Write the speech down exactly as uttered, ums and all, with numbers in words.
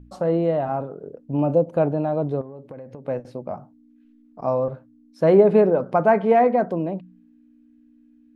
सही है यार, मदद कर देना अगर जरूरत पड़े तो पैसों का। और सही है फिर, पता किया है क्या तुमने